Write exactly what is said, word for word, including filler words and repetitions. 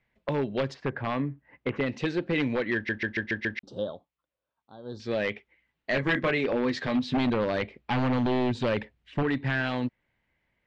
oh, what's to come? It's anticipating what your tail. I was like, everybody always comes to me and they're like, I want to lose like forty pounds.